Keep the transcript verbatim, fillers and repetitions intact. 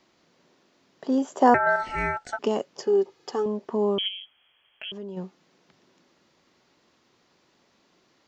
Please tell me how to get to Tung Po Avenue.